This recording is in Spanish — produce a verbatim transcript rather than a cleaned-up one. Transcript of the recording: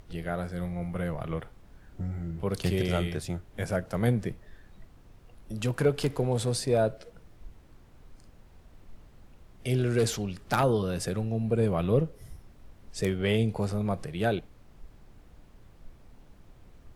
llegar a ser un hombre de valor. Mm, porque, qué interesante, sí. Exactamente. Yo creo que como sociedad, el resultado de ser un hombre de valor se ve en cosas materiales.